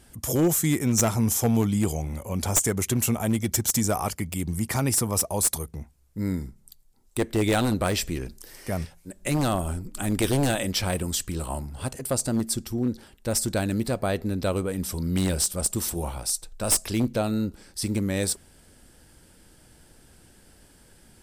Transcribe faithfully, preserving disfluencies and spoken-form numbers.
Profi in Sachen Formulierung und hast ja bestimmt schon einige Tipps dieser Art gegeben. Wie kann ich sowas ausdrücken? Hm. Gib dir gerne ein Beispiel. Gern. Ein enger, ein geringer Entscheidungsspielraum hat etwas damit zu tun, dass du deine Mitarbeitenden darüber informierst, was du vorhast. Das klingt dann sinngemäß: